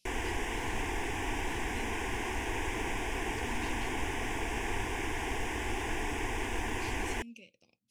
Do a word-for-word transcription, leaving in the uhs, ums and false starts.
给的。